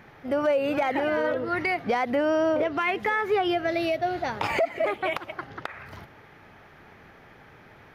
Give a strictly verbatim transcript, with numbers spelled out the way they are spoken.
Dubai जादू जादू। ये बाइक कहाँ से आई है पहले ये तो बता।